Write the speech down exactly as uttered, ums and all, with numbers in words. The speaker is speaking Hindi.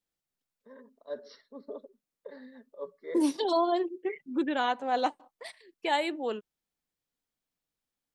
अच्छा। ओके। और गुजरात वाला क्या ही बोल।